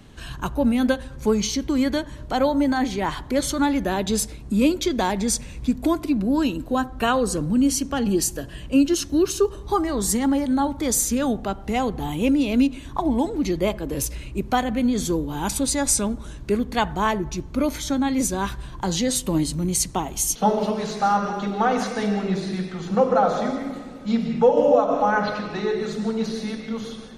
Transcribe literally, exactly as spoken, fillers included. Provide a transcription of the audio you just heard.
A comenda foi instituída para homenagear personalidades e entidades que contribuem com a causa municipalista. Em discurso, Romeu Zema enalteceu o papel da A M M ao longo de décadas e parabenizou a associação pelo trabalho de profissionalizar as gestões municipais. Somos o estado que mais tem municípios no Brasil e boa parte deles municípios